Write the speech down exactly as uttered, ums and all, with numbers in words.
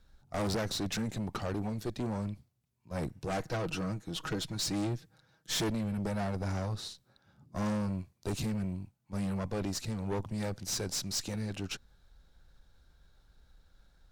I was actually drinking Bacardi one fifty-one, like blacked out drunk. It was Christmas Eve. Shouldn't even have been out of the house. Um, they came and, my, you know, my buddies came and woke me up and said some skinheads were